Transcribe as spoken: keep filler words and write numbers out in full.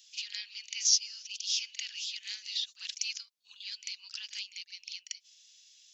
Finalmente ha sido dirigente regional de su partido, Unión Demócrata Independiente.